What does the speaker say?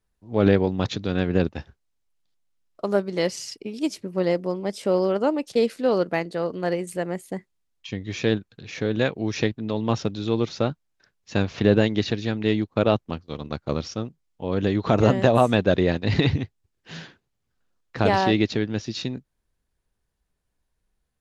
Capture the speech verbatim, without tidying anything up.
voleybol maçı dönebilirdi. Olabilir. İlginç bir voleybol maçı olurdu ama keyifli olur bence onları izlemesi. Çünkü şey, şöyle U şeklinde olmazsa düz olursa sen fileden geçireceğim diye yukarı atmak zorunda kalırsın. O öyle yukarıdan devam Evet. eder yani. Karşıya Ya geçebilmesi için